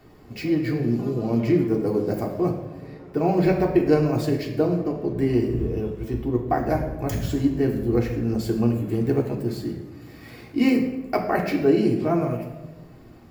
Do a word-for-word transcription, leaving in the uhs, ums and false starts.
dia de um, uma dívida da, da FAPAM, então já está pegando uma certidão para poder a prefeitura pagar. Acho que isso aí deve, eu acho que na semana que vem deve acontecer. E a partir daí, lá na